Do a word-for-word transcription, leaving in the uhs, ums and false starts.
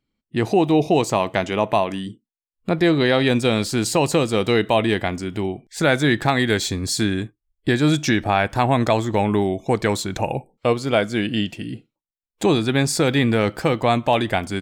也或多或少感觉到暴力。那第二个要验证的是，受测者对于暴力的感知度是来自于抗议的形式，也就是举牌、瘫痪高速公路或丢石头，而不是来自于议题。作者这边设定的客观暴力感知